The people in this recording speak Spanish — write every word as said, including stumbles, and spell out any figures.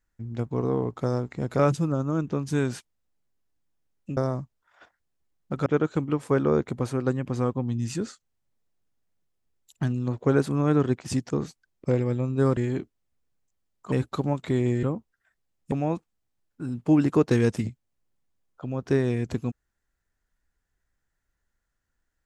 de acuerdo a cada, a cada zona, ¿no? Entonces, la- acá otro ejemplo fue lo de que pasó el año pasado con Vinicius, en los cuales uno de los requisitos para el Balón de Oro eh, es como que, ¿no? Cómo el público te ve a ti, cómo te, te